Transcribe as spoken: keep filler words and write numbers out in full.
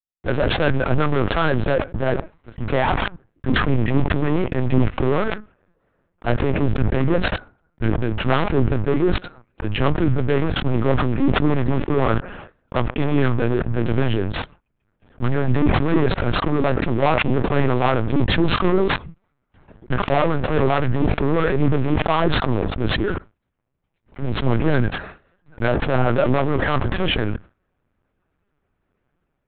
as I've said a number of times, that, that gap between D three and D four, I think, is the biggest. The, the drop is the biggest. The jump is the biggest when you go from D three to D four of any of the, the divisions. When you're in D three, a school like Milwaukee, you're playing a lot of D two schools. McFarland played a lot of D four and even D five schools this year. And so again, that, uh, that level of competition